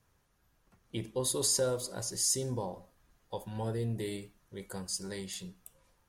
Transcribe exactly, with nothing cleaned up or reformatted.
It also serves as a symbol of modern-day reconciliation.